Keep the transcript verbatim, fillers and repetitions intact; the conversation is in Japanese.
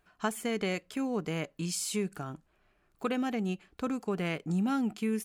発生で今日でいっしゅうかん、これまでにトルコでにまんきゅう